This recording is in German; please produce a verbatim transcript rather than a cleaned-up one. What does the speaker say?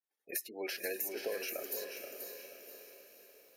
ist die wohl schnellste Deutschlands.